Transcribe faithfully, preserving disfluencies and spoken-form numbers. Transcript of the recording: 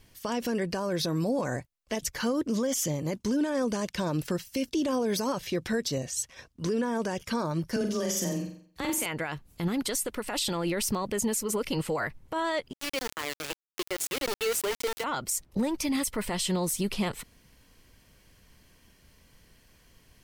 five hundred dollars or more. That's code LISTEN at Blue Nile dot com for fifty dollars off your purchase. Blue Nile dot com, code LISTEN. I'm Sandra, and I'm just the professional your small business was looking for. But you didn't hire me because you didn't use LinkedIn Jobs. LinkedIn has professionals you can't find